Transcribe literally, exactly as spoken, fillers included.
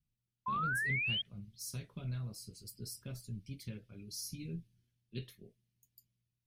Darwin's impact on psychoanalysis is discussed in detail by Lucille Littrow.